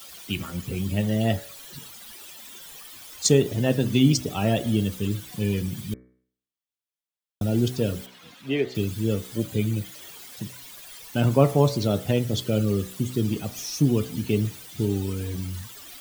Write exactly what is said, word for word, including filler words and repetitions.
Det er mange penge. Han er, selv, han er den rigeste ejer i N F L. Øh, han har lyst til at virke til videre at bruge pengene. Så man kan godt forestille sig, at Panthers gør noget fuldstændig absurd igen på, øh,